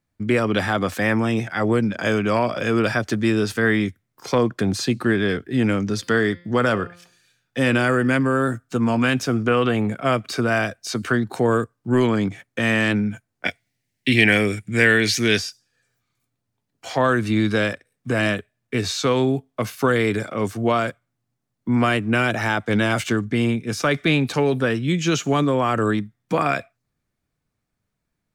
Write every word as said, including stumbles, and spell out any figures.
be able to have a family. I wouldn't, I would all, it would have to be this very cloaked and secretive, you know, this very whatever. And I remember the momentum building up to that Supreme Court ruling. And, you know, there's this part of you that that is so afraid of what might not happen after being, it's like being told that you just won the lottery, but